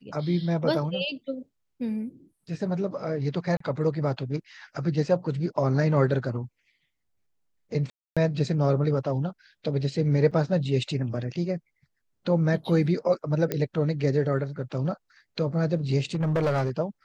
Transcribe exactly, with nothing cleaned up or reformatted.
सकती है. अभी मैं बताऊं ना, जैसे मतलब ये तो खैर कपड़ों की बात होगी. अभी जैसे आप कुछ भी ऑनलाइन ऑर्डर करो, मैं जैसे नॉर्मली बताऊं ना, तो जैसे मेरे पास ना जीएसटी नंबर है, ठीक है. तो मैं कोई भी मतलब इलेक्ट्रॉनिक गैजेट ऑर्डर करता हूँ ना, तो अपना जब जीएसटी नंबर लगा देता हूँ